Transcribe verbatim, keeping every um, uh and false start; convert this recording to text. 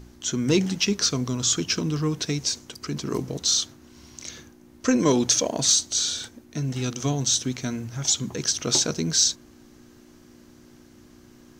to make the jig, so I'm going to switch on the rotate to print the robots. Print mode fast. In the advanced we can have some extra settings.